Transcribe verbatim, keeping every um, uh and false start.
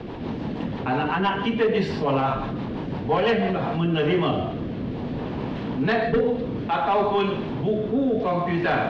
Anak-anak kita di sekolah boleh menerima netbook ataupun buku komputer